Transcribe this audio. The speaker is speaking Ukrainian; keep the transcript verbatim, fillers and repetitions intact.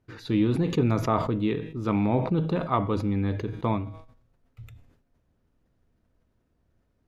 союзників на Заході замовкнути або змінити тон.